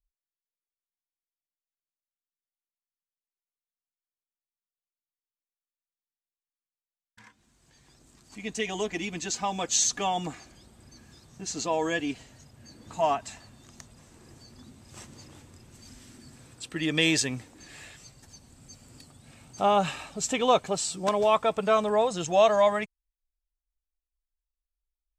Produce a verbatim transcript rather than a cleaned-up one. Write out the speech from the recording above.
You can take a look at even just how much scum this is already caught. It's pretty amazing. Uh, let's take a look. Let's want to walk up and down the rows. There's water already.